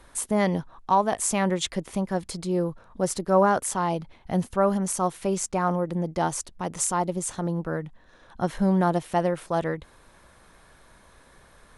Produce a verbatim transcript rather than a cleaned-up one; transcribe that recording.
Then, all that Sandridge could think of to do was to go outside and throw himself face downward in the dust by the side of his hummingbird, of whom not a feather fluttered.